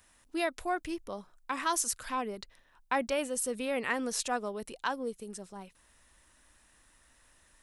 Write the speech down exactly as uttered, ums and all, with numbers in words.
We are poor people. Our house is crowded. Our days a severe and endless struggle with the ugly things of life.